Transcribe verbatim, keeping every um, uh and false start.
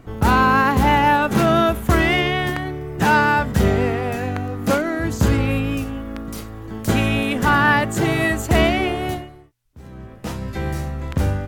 I have a friend I've never seen. He hides his head.